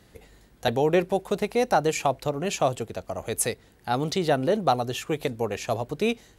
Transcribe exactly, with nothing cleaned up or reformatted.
তাই বোর্ডের পক্ষ থেকে তাদের সব ধরনের সহযোগিতা করা হয়েছে, এমনটি জানলেন বাংলাদেশ ক্রিকেট বোর্ডের সভাপতি